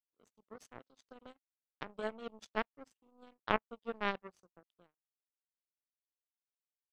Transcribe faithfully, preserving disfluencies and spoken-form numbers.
ist die Bushaltestelle, an der neben Stadtbuslinien auch Regionalbusse verkehren.